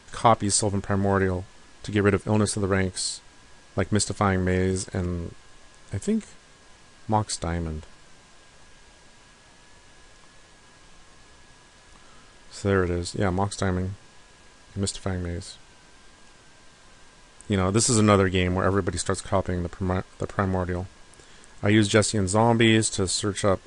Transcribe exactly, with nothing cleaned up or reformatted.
copies Sylvan Primordial to get rid of Illness of the Ranks, like Mystifying Maze and I think Mox Diamond. So there it is. Yeah, Mox Diamond, Mystifying Maze. You know, this is another game where everybody starts copying the, prim the Primordial. I use Jesse and Zombies to search up